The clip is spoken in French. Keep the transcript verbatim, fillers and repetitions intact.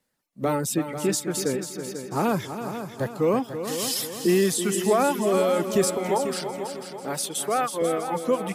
Ben, c'est du qu'est-ce que c'est? Ah, d'accord. Et ce soir, euh, qu'est-ce qu'on mange? Ah, ce soir, euh, encore du